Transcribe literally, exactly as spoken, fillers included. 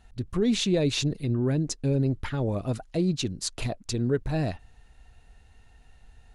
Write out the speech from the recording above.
Depreciation in rent-earning power of agents kept in repair.